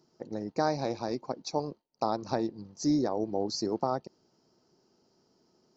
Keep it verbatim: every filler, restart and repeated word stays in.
迪尼街係喺葵涌，但係唔知有無小巴嘅